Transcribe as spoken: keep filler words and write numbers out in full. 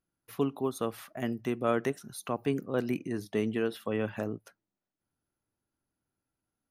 full course of antibiotics, stopping early is dangerous for your health.